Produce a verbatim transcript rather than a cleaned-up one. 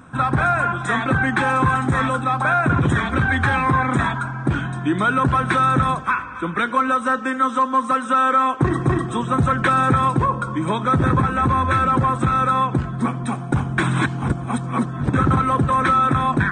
Siempre picheo, dándolo otra vez. Yo siempre picheo. Dímelo, parcero. Siempre con la seta y no somos salseros. Susan soltero. Dijo que te va la babera aguacero. Yo no lo tolero.